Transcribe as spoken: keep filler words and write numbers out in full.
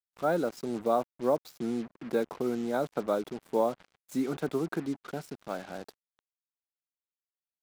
Freilassung warf Robson der Kolonialverwaltung vor, sie unterdrücke die Pressefreiheit.